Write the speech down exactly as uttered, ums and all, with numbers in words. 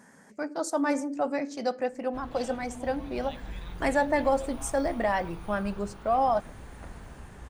Porque eu sou mais introvertida, eu prefiro uma coisa mais tranquila, mas até gosto de celebrar ali com amigos próximos.